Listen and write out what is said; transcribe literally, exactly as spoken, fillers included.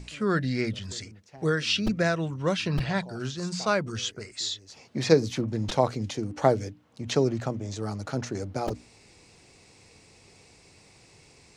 security agency, where she battled Russian hackers in cyberspace. You said that you've been talking to private utility companies around the country about